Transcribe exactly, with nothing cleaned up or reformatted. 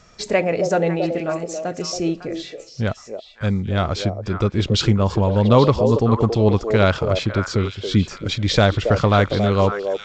strenger is dan in Nederland, dat is zeker. Ja, en ja, als je, d- dat is misschien dan gewoon wel nodig om dat onder controle te krijgen als je dat zo ziet. Als je die cijfers vergelijkt in Europa.